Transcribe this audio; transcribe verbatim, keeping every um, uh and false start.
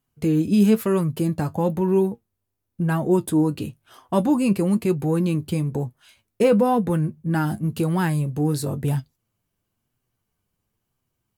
tere ihe fọrọ nke nta ka ọ bụrụ na otu oge ọ bụghị nke nwoke bụ onye nke mbụ ebe ọ bụ na nke nwaanyị bụ ụzọ bịa.